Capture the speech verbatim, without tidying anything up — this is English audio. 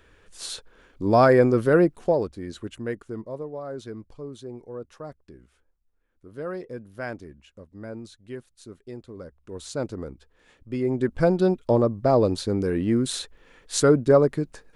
lie in the very qualities which make them otherwise imposing or attractive. The very advantage of men's gifts of intellect or sentiment being dependent on a balance in their use, so delicate,